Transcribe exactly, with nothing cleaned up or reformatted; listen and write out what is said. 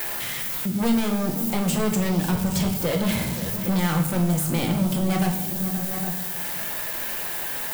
Women and children are protected now from this man. He can never